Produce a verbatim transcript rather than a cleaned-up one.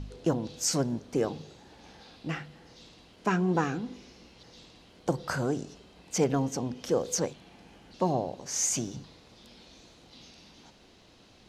用尊重，那帮忙都可以，这拢总叫做布施。